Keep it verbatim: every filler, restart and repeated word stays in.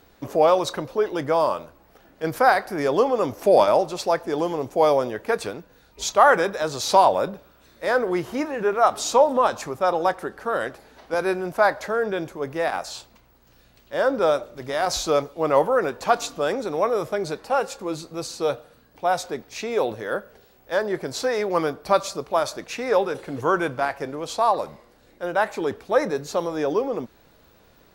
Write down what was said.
Foil is completely gone. In fact, the aluminum foil, just like the aluminum foil in your kitchen, started as a solid, and we heated it up so much with that electric current that it in fact turned into a gas. And uh, the gas uh, went over and it touched things, and one of the things it touched was this uh, plastic shield here. And you can see when it touched the plastic shield, it converted back into a solid. And it actually plated some of the aluminum.